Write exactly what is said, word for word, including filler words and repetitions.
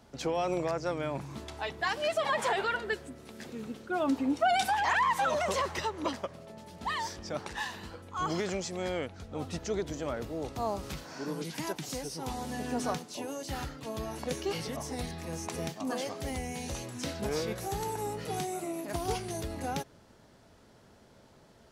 좋아하는 거 하자며. 아니 땅에서만 잘 걸었는데 그럼 빙판에서 아 잠깐만. 자 아. 무게 중심을 너무 뒤쪽에 두지 말고 어. 무릎을 살짝 펴서 펴서 이렇게 하나 네. 이렇게